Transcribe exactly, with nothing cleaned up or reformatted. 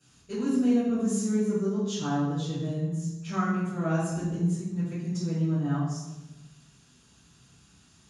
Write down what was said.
It was made up of a series of little childish events, charming for us but insignificant to anyone else.